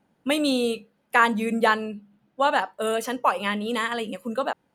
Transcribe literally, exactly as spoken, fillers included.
ไม่มีการยืนยันว่าแบบ เออ ฉันปล่อยงานนี้นะ อะไรอย่างเงี้ย คุณก็แบบ